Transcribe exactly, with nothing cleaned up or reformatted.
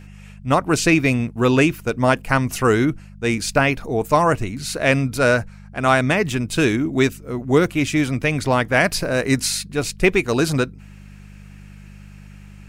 not receiving relief that might come through the state authorities, and uh, and I imagine too with work issues and things like that, uh, it's just typical, isn't it?